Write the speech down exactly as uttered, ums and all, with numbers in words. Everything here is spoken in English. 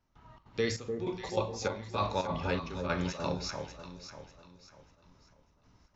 There is a food court selling Bak Kwa behind Giovanni's house.